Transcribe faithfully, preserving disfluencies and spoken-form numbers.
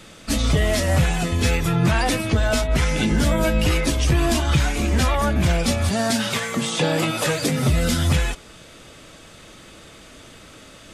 Yeah, baby, might as well. You know I keep it true, you know I never tell. I'm sure you took it.